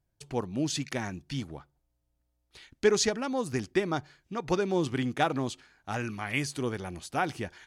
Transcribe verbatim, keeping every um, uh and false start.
por música antigua. Pero si hablamos del tema, no podemos brincarnos al maestro de la nostalgia,